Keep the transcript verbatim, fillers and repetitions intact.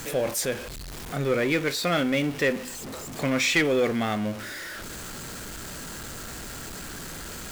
forze. Allora, io personalmente conoscevo Dormammu,